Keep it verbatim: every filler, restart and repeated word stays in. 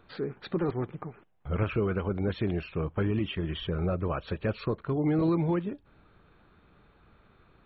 з падработнікаў. Грашовыя доходы насельніцтва павялічыліся на дваццаць адсоткаў у мінулым годзе.